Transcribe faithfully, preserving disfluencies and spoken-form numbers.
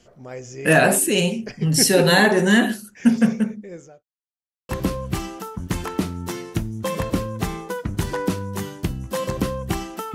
Mas É ele. assim, um dicionário, né? Exato.